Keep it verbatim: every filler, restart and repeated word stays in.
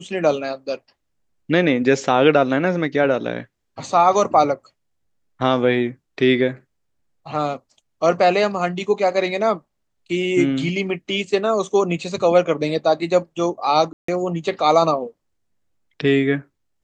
मूसली डालना है अंदर। नहीं नहीं, जैसे साग डालना है ना, इसमें क्या डाला है? साग और पालक। हाँ वही। ठीक है। हाँ। और पहले हम हांडी को क्या करेंगे ना, कि हम्म। गीली मिट्टी से ना उसको नीचे से कवर कर देंगे, ताकि जब जो आग है वो नीचे काला ना हो। ठीक है।